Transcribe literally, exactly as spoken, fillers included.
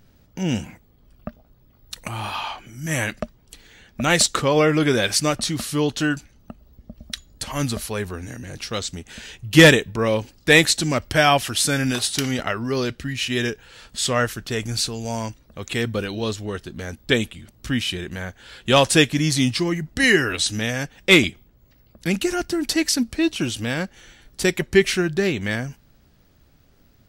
Mm. Oh, man. Nice color. Look at that. It's not too filtered. Tons of flavor in there, man. Trust me. Get it, bro. Thanks to my pal for sending this to me. I really appreciate it. Sorry for taking so long. Okay, but it was worth it, man. Thank you. Appreciate it, man. Y'all take it easy. Enjoy your beers, man. Hey, and get out there and take some pictures, man. Take a picture a day, man.